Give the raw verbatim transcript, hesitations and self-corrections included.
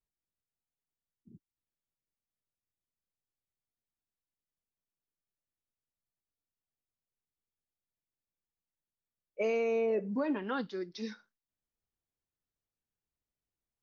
Eh, bueno, no, yo, yo,